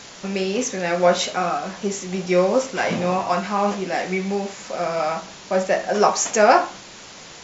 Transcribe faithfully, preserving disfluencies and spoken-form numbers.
amazed when I watch uh his videos, like you know on how he like remove uh what's that a lobster